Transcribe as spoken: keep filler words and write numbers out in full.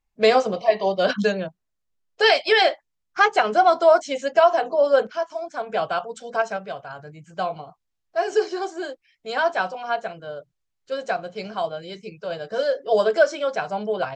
没有什么太多的那个。对，因为他讲这么多，其实高谈阔论，他通常表达不出他想表达的，你知道吗？但是就是你要假装他讲的，就是讲的挺好的，也挺对的。可是我的个性又假装不来，